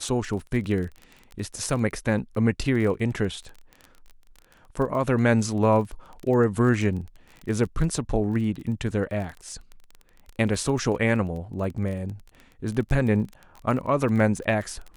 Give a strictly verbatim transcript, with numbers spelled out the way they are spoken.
social figure is to some extent a material interest. For other men's love or aversion is a principal read into their acts, and a social animal, like man, is dependent on other men's acts